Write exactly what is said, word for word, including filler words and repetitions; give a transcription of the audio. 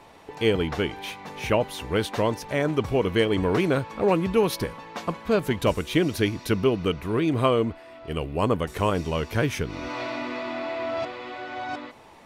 Airlie Beach. Shops, restaurants and the Port of Airlie Marina are on your doorstep. A perfect opportunity to build the dream home in a one-of-a-kind location.